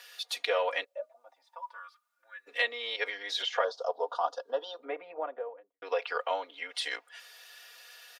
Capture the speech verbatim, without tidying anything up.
to go and implement these filters when any of your users tries to upload content. Maybe maybe you want to go and do like your own YouTube.